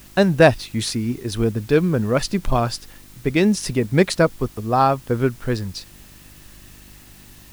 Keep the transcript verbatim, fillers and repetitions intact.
And that, you see, is where the dim and rusty past begins to get mixed up with the live, vivid present.